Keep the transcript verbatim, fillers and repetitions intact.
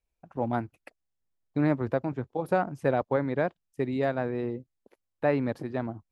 romántica. Un ejemplo, está con su esposa, se la puede mirar, sería la de Timer, se llama.